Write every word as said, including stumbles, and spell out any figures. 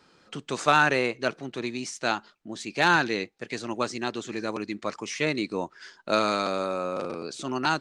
tuttofare dal punto di vista musicale, perché sono quasi nato sulle tavole di un palcoscenico, uh, sono nato